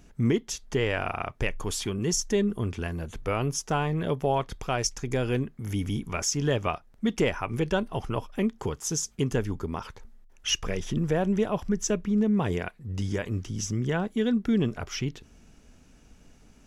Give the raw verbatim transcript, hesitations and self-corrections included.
mit der Perkussionistin und Leonard Bernstein Award Preisträgerin Vivi Vassileva. Mit der haben wir dann auch noch ein kurzes Interview gemacht. Sprechen werden wir auch mit Sabine Meyer, die ja in diesem Jahr ihren Bühnenabschied